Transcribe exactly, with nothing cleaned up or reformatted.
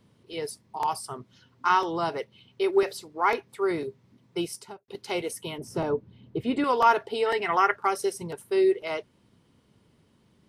is awesome. I love it. It whips right through these tough potato skins. So if you do a lot of peeling and a lot of processing of food at